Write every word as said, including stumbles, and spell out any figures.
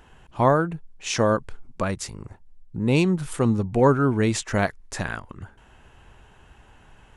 Hard, sharp, biting. Named from the border racetrack town.